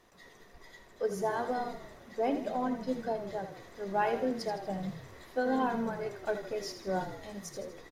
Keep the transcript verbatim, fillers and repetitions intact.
Ozawa went on to conduct the rival Japan Philharmonic Orchestra instead.